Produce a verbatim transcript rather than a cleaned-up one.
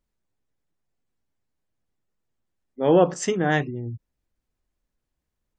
ما هو بسين عادي يعني.